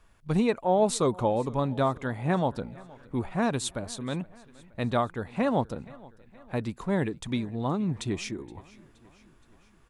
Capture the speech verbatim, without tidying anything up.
But he had also called upon Doctor Hamilton, who had a specimen, and Doctor Hamilton had declared it to be lung tissue.